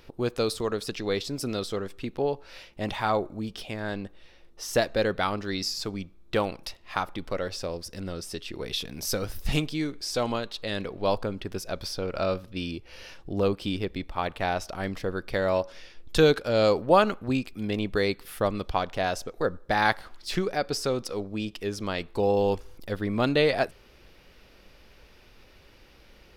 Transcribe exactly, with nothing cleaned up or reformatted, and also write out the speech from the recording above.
with those sort of situations and those sort of people, and how we can set better boundaries so we don't have to put ourselves in those situations. So thank you so much, and welcome to this episode of the Low Key Hippie Podcast. I'm Trevor Carroll. Took a one week mini break from the podcast, but we're back. Two episodes a week is my goal every Monday at